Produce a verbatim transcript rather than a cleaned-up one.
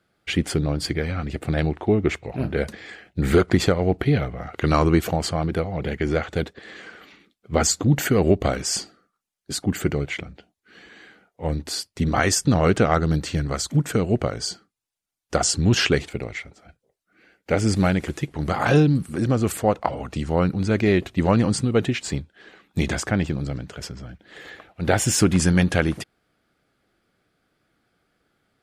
Schied zu neunziger Jahren. Ich habe von Helmut Kohl gesprochen, ja. der ein wirklicher Europäer war. Genauso wie François Mitterrand, der gesagt hat, was gut für Europa ist, ist gut für Deutschland. Und die meisten heute argumentieren, was gut für Europa ist, das muss schlecht für Deutschland sein. Das ist meine Kritikpunkt. Bei allem ist man sofort, oh, die wollen unser Geld, die wollen ja uns nur über den Tisch ziehen. Nee, das kann nicht in unserem Interesse sein. Und das ist so diese Mentalität.